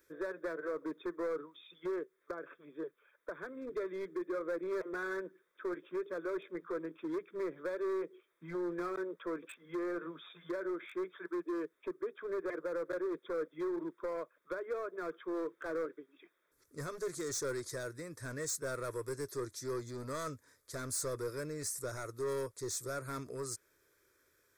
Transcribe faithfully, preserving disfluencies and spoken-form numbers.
نظر در رابطه با روسیه برخیزه. به همین دلیل به داوری من ترکیه تلاش میکنه که یک محور یونان ترکیه روسیه رو شکل بده که بتونه در برابر اتحادیه اروپا و یا ناتو قرار بگیره. همونطور که اشاره کردین تنش در روابط ترکیه و یونان کم سابقه نیست و هر دو کشور هم عضو